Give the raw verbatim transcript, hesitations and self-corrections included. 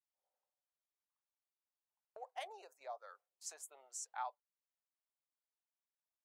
or any of the other systems out